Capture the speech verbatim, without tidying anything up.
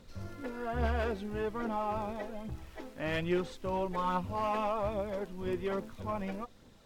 Yes, River Nile, and you stole my heart with your cunning